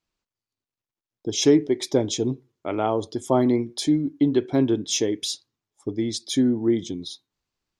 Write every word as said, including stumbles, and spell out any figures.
The shape extension allows defining two independent shapes for these two regions.